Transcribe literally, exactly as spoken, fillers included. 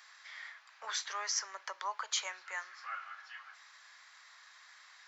устройство мотоблока champion